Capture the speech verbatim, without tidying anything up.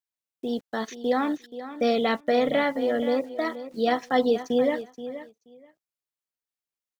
participación de la perra Violeta, ya fallecida.